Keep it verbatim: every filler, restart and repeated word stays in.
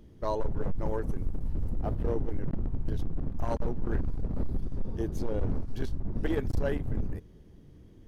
all over up north, and I've drove in it just all over, and it's uh, just being safe and